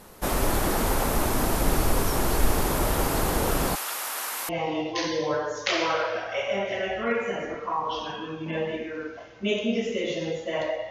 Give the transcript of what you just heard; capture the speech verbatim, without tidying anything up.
And rewards for, and, and a great sense of accomplishment when you know that you're making decisions that